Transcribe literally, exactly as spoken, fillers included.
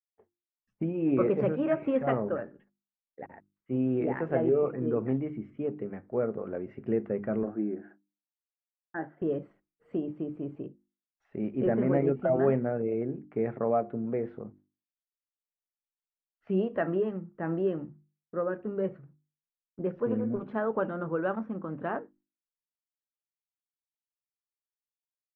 Sí, Porque eso he Shakira sí es escuchado. actual. La, Sí, eso la, la salió en dos mil bicicleta. diecisiete, me acuerdo, la bicicleta de Carlos Vives. Así es. Sí, sí, sí, sí. Sí, y Esa es también hay otra buenísima. buena de él, que es Robarte un beso. Sí, también, también. Robarte un beso. Sí, Después he mu- escuchado cuando nos volvamos a encontrar.